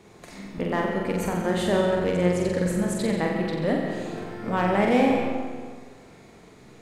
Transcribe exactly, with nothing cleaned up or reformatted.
പിള്ളേർക്കൊക്കെ ഒരു സന്തോഷമാവുമെന്ന് വിചാരിച്ചൊരു Christmas tree ഉണ്ടാക്കിയിട്ടുണ്ട്. വളരെ